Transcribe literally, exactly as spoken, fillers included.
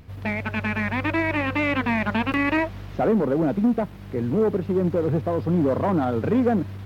Sabemos de buena tinta que el nuevo presidente de los Estados Unidos, Ronald Reagan,